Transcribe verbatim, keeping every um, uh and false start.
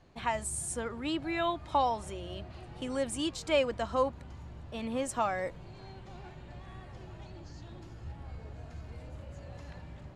has cerebral palsy. He lives each day with the hope in his heart